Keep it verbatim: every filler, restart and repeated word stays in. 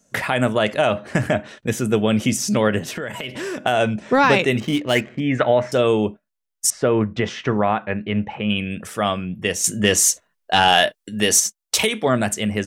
kind of like, oh, this is the one he snorted, right? Um, right. But then he like he's also so distraught and in pain from this this uh, this tapeworm that's in his